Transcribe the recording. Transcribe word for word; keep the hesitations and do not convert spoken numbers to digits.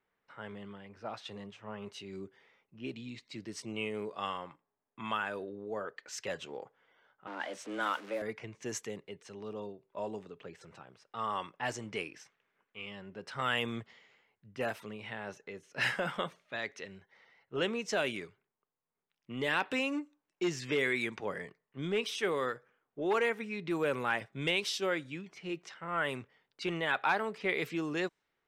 time and my exhaustion in trying to get used to this new um my work schedule. Uh, it's not very consistent. It's a little all over the place sometimes, um, as in days. And the time definitely has its effect. And let me tell you, napping is very important. Make sure whatever you do in life, make sure you take time to nap. I don't care if you live